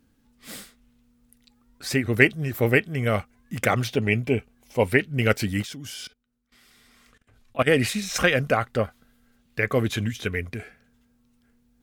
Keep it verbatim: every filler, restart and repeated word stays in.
Se forventninger i Gamle Testamente, forventninger til Jesus. Og her i de sidste tre andagter, der går vi til Nye Testamente.